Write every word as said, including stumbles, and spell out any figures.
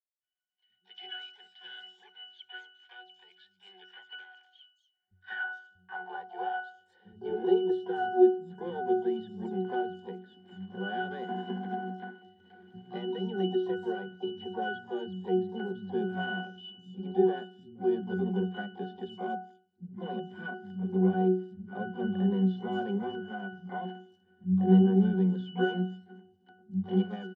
Did you know you can turn wooden spring fuzz pigs into crocodiles? How? I'm glad you asked. You'll need to start with twelve of these wooden clothes pegs. They are there. And then you'll need to separate each of those clothes pegs into its two halves. You can do that with a little bit of practice just by pulling it half of the way open and then sliding one half off and then removing the spring. And you have